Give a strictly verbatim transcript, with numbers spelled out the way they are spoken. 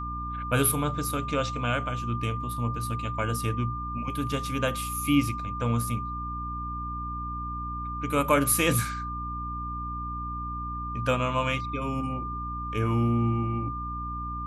Mas eu sou uma pessoa que eu acho que a maior parte do tempo eu sou uma pessoa que acorda cedo, muito de atividade física. Então, assim, porque eu acordo cedo, então normalmente eu, eu